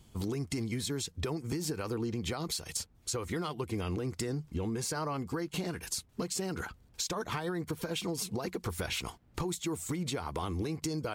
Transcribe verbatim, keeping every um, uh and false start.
LinkedIn users don't visit other leading job sites. So if you're not looking on LinkedIn, you'll miss out on great candidates like Sandra. Start hiring professionals like a professional. Post your free job on linkedin dot